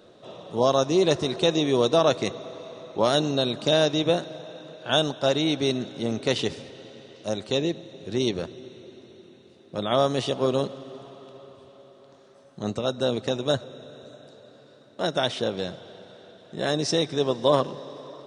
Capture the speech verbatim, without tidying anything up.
ورذيلة الكذب ودركه، وأن الكاذب عن قريب ينكشف. الكذب ريبة، والعوام ايش يقولون؟ من تغدى بكذبة ما تعشى بها، يعني سيكذب الظهر